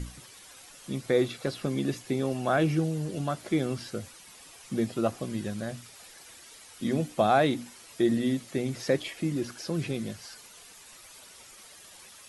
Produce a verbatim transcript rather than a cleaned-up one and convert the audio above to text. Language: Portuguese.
impede que as famílias tenham mais de um, uma criança dentro da família, né? E um pai, ele tem sete filhas que são gêmeas.